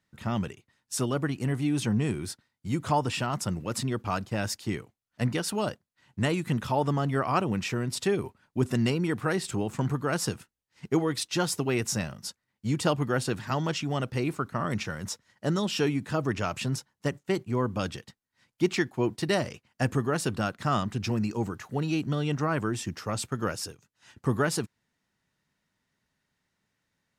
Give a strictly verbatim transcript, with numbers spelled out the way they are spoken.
comedy, celebrity interviews, or news, you call the shots on what's in your podcast queue. And guess what? Now you can call them on your auto insurance too, with the Name Your Price tool from Progressive. It works just the way it sounds. You tell Progressive how much you want to pay for car insurance, and they'll show you coverage options that fit your budget. Get your quote today at Progressive dot com to join the over twenty-eight million drivers who trust Progressive. Progressive